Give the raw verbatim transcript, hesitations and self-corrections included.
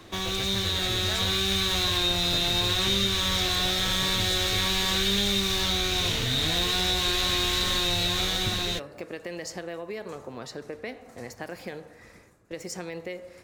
Que pretende ser de gobierno, como es el P P en esta región, precisamente